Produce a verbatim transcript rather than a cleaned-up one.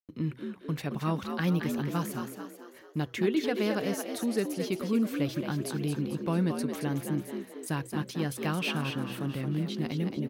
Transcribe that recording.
und verbraucht einiges an Wasser. Natürlicher wäre es, zusätzliche Grünflächen anzulegen und Bäume zu pflanzen, sagt Matthias Garschagen von der Münchner L M U.